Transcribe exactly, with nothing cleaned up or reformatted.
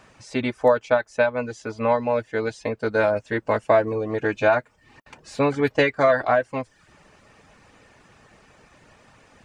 C D four track seven. This is normal if you're listening to the three point five millimeter jack. As soon as we take our iPhone